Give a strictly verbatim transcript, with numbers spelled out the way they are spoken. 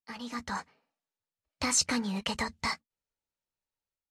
ありがとう。確かに受け取った。